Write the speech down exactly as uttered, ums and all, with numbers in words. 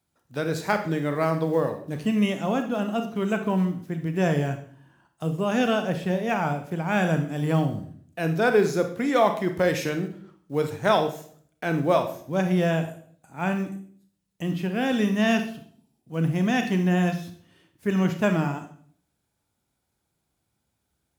that is happening around the world. لكني أود أن أذكر لكم في البداية الظاهرة الشائعة في العالم اليوم. And that is the preoccupation with health and wealth. وهي عن انشغال الناس وانهماك الناس في المجتمع